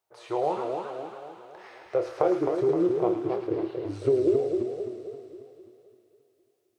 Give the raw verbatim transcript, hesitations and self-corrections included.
Das fallbezogene Fachgespräch. So